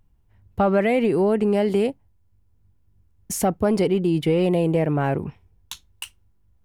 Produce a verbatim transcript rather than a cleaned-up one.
Fabrairu wodi nyalde sappo nje ɗiɗi e jowenayi nder maru.